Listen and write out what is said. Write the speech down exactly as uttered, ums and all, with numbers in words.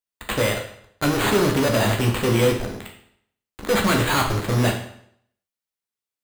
clear, and as soon as the other had been fully opened. This might have happened from net